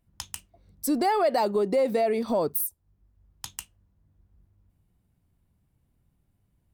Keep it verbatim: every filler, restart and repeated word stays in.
Today weather go dey very hot.